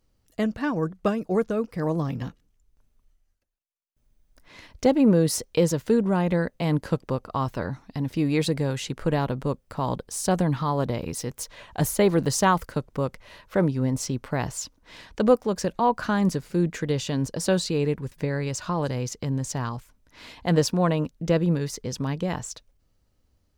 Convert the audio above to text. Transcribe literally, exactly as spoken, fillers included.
and powered by OrthoCarolina. Debbie Moose is a food writer and cookbook author, and a few years ago she put out a book called Southern Holidays. It's a Savor the South cookbook from U N C Press. The book looks at all kinds of food traditions associated with various holidays in the South. And this morning, Debbie Moose is my guest.